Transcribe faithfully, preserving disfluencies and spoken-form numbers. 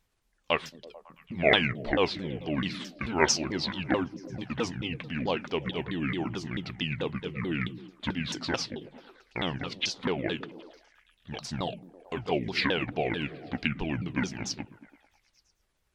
My personal belief in wrestling is you don't, it doesn't need to be like W W E or it doesn't need to be W W E to be successful. And I just feel like that's not a goal shared by the people in the business.